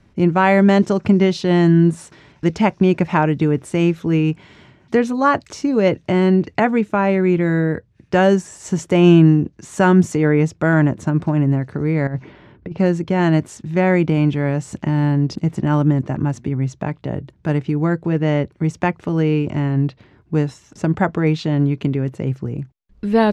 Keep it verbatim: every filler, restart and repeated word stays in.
the environmental conditions, the technique of how to do it safely. There's a lot to it, and every fire eater does sustain some serious burn at some point in their career because, again, it's very dangerous and it's an element that must be respected. But if you work with it respectfully and with some preparation, you can do it safely. That